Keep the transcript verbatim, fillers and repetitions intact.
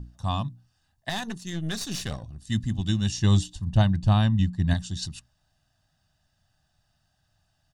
com. And if you miss a show, a few people do miss shows from time to time, you can actually subscribe.